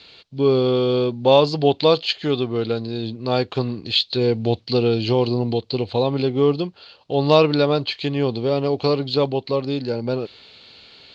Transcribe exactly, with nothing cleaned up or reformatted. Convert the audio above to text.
Bu- Bazı botlar çıkıyordu böyle, hani Nike'ın işte botları, Jordan'ın botları falan bile gördüm. Onlar bile hemen tükeniyordu ve hani o kadar güzel botlar değil yani. Ben